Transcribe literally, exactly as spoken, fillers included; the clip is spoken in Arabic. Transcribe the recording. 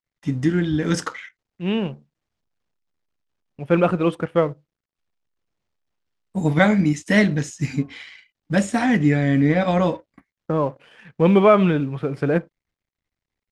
تديله الاوسكار. امم وفيلم اخد الاوسكار فعلا. هو فعلا يستاهل، بس بس عادي يعني، هي اراء. اه. المهم بقى من المسلسلات،